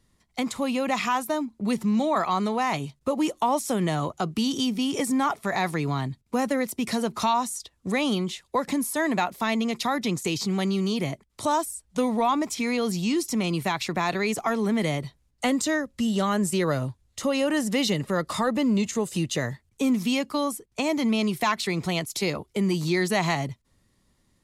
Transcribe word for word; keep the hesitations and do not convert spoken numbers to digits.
And Toyota has them, with more on the way. But we also know a B E V is not for everyone. Whether it's because of cost, range, or concern about finding a charging station when you need it. Plus, the raw materials used to manufacture batteries are limited. Enter Beyond Zero, Toyota's vision for a carbon-neutral future. In vehicles and in manufacturing plants, too, in the years ahead.